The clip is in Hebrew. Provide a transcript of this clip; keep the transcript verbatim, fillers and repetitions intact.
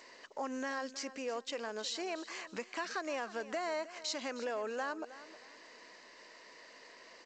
עונה על ציפיות של אנשים, וכך אני אוודא שהם לעולם